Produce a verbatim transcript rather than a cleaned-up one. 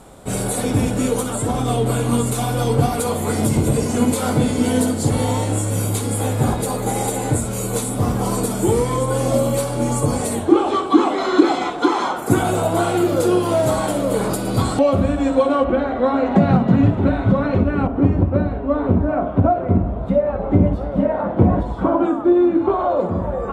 Back right now, bitch, back right now, bitch, back right now. Hey, yeah, bitch, yeah, bitch, come and see.